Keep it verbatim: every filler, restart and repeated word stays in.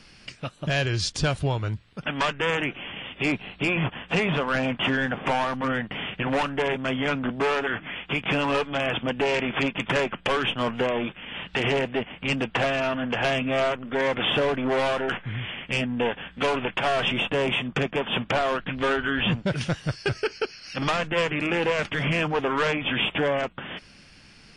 That is a tough woman. And my daddy, he he he's a rancher and a farmer, and, and one day my younger brother, he come up and asked my daddy if he could take a personal day to head to, into town and to hang out and grab a soda water and uh, go to the Toshi station, pick up some power converters. And, and my daddy lit after him with a razor strap.